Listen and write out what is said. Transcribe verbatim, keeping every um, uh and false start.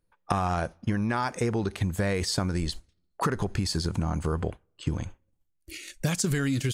uh, you're not able to convey some of these critical pieces of nonverbal cueing. That's a very interesting